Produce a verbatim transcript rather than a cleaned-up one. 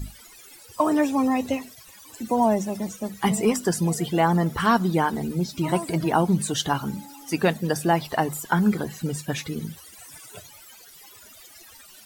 Oh, and there's one right there. The boys, I guess. Als erstes muss ich lernen, Pavianen nicht direkt in die Augen zu starren. Sie könnten das leicht als Angriff missverstehen.